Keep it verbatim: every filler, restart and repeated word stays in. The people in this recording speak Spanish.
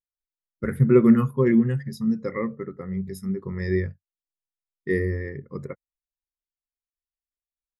Por ejemplo, conozco algunas que son de terror, pero también que son de comedia. Eh, otras.